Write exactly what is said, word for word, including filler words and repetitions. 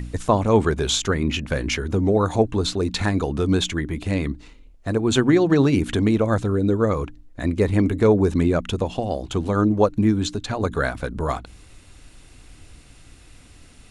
The thought over this strange adventure, the more hopelessly tangled the mystery became, and it was a real relief to meet Arthur in the road and get him to go with me up to the hall to learn what news the telegraph had brought.